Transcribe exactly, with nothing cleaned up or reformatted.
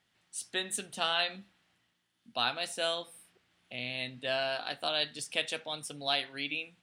spend some time by myself, and uh, I thought I'd just catch up on some light reading.